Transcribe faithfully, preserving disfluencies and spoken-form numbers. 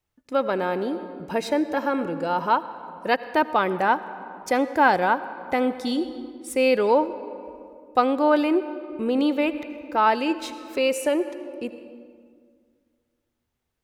वनानि भषन्तः मृगाः रक्तपाण्डा चङ्कारा टङ्की सेरोव् pangolin मिनिवेट् kalij pheasant